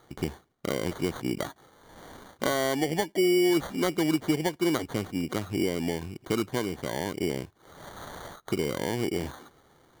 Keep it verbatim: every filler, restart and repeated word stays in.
이렇게 해주셨습니다. 아, 뭐 호박꽃, 만큼 우리 그 호박들은 많지 않습니까? 예, 뭐 저를 포함해서 예, 그래요. 예.